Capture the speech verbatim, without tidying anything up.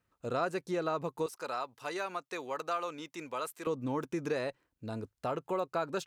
ರಾಜಕೀಯ ಲಾಭಕ್ಕೋಸ್ಕರ ಭಯ ಮತ್ತೆ ಒಡೆದಾಳೋ ನೀತಿನ್ ಬಳಸ್ತಿರೋದ್ ನೋಡ್ತಿದ್ರೆ ನಂಗ್ ತಡ್ಕೊಳಕ್ಕಾಗ್ದಷ್ಟ್